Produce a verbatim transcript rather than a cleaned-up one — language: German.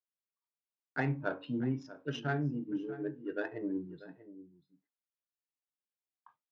Ein paar Teenies bescheinen die Bühne mit ihrer Handymusik.